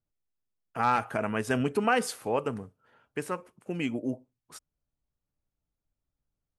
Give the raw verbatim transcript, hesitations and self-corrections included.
Ah, cara, mas é muito mais foda, mano. Pensa comigo, o